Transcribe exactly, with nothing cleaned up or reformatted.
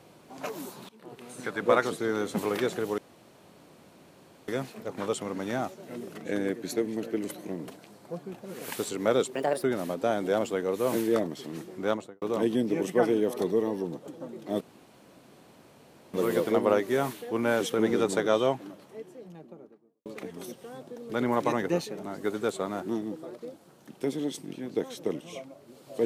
Για την παράκοση της ευλογίας, κύριε Υπουργέ. Έχουμε δώσει ημερομηνία. Ε, πιστεύουμε μέχρι τέλος του χρόνου. Αυτές τις μέρες, πριν τα Χριστούγεννα, μετά, ενδιάμεσα το γιορτό. Ενδιάμεσα. Ναι. Ενδιάμεσα το γιορτό. Έγινε προσπάθεια για αυτό, τώρα να δούμε. Εδώ για την Αβρακία, που είναι στο ενενήντα τοις εκατό. Δεν ήμουν απάνω για τέσσερα, ναι. Για την τέσσερα, ναι. ναι, ναι. Τέσσερα συνέχεια, εντάξει, τέλος.